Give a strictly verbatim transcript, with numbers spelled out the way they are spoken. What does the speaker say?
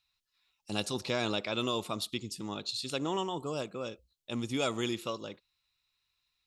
And I told Karen, like, I don't know if I'm speaking too much. She's like, no, no, no, go ahead, go ahead. And with you, I really felt like